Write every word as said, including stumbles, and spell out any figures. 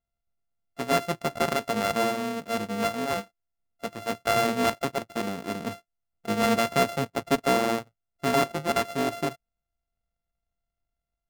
Igual se toca retomar el mismo, representar el marco porque el, el, el lenguaje es un poquito, igual como lo que dices,